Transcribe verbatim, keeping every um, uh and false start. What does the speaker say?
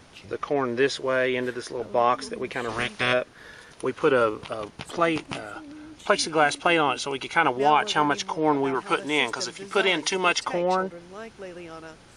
the corn this way into this little box that we kind of ranked up. We put a, a plate, a plexiglass plate on it so we could kind of watch how much corn we were putting in. Because if you put in too much corn,